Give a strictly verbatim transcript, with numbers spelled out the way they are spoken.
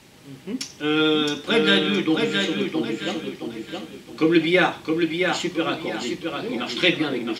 Euh, près d'un lieu, donc près d'un lieu, donc comme le billard, comme le billard, super accord, super accord, il marche très bien avec marche.